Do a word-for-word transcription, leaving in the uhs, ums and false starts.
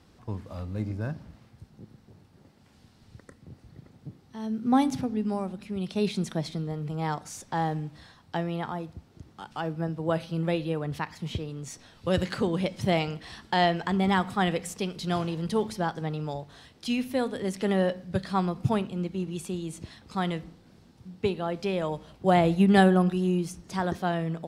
For uh, lady there. Um, mine's probably more of a communications question than anything else. Um, I mean, I I remember working in radio when fax machines were the cool hip thing, um, and they're now kind of extinct and no one even talks about them anymore. Do you feel that there's going to become a point in the B B C's kind of big ideal where you no longer use telephone